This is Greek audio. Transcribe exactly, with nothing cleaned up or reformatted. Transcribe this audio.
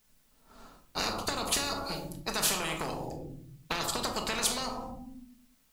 Α, τώρα πια είναι φυσιολογικό. Αυτό το αποτέλεσμα